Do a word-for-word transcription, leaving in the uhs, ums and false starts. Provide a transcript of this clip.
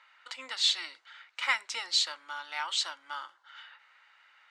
听的是看见什么聊什么。